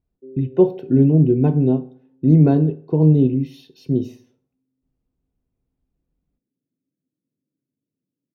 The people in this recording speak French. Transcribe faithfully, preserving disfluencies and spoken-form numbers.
Il porte le nom de Magna Lyman Cornelius Smith.